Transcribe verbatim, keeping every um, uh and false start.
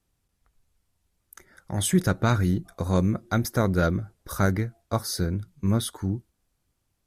Ensuite à Paris, Rome, Amsterdam, Prague, Horsen, Moscou...